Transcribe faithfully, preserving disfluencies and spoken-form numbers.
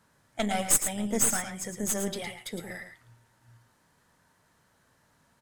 and I explained the signs of the zodiac to her.